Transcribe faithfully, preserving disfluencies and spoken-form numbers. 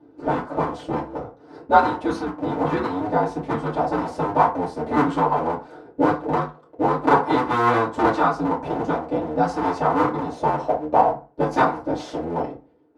来放水了。那你就是你，我觉得你应该是，比如说，假设你申报过是，比如说好了，我我我用 A B N 做价是我评准给你，但是你想要给你收红包的这样子的行为，